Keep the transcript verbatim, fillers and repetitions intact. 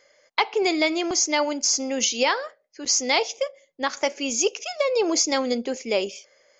Akken llan imusnawen n tesnujya, tusnakt neɣ tafizikt i llan imusnawen n tutlayt.